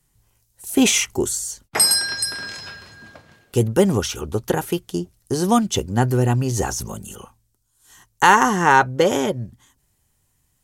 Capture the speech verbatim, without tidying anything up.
Fiškus. Keď Ben vošiel do trafiky, zvonček nad dverami zazvonil. Aha, Ben,